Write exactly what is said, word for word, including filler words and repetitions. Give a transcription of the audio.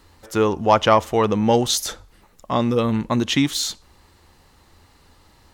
to watch out for the most on the on the Chiefs.